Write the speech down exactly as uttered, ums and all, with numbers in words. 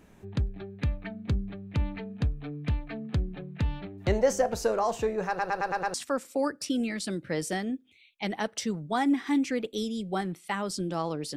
In this episode, I'll show you how to... For fourteen years in prison and up to one hundred eighty-one thousand dollars